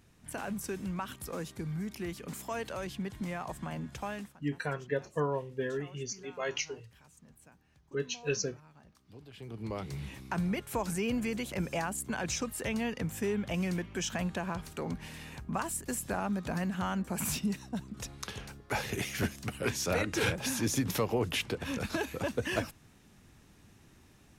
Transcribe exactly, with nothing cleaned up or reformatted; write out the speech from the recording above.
Anzünden, macht's euch gemütlich und freut euch mit mir auf meinen tollen You can get around very easily by train, which is a Wunderschönen guten Morgen. Am Mittwoch sehen wir dich im ersten als Schutzengel im Film Engel mit beschränkter Haftung. Was ist da mit deinen Haaren passiert? Ich würde mal sagen, Bitte. Sie sind verrutscht.